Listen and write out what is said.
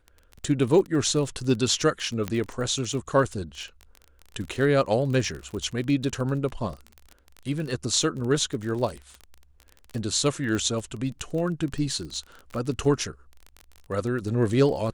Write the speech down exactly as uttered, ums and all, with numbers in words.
to devote yourself to the destruction of the oppressors of Carthage, to carry out all measures which may be determined upon, even at the certain risk of your life, and to suffer yourself to be torn to pieces by the torture, rather than reveal aught